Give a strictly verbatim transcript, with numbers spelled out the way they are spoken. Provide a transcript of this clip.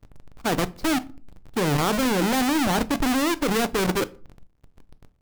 அடைச்சா என் லாபம் எல்லாமே மார்க்கெட்டிலேயே சரியா போயிடுது.